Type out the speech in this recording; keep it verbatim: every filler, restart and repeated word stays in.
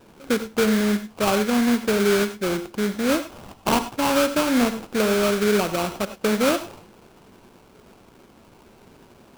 Fifteen minute dry होने के लिए वेट कीजिए। आप चाहे तो नेक्स्ट लेयर भी लगा सकते हो।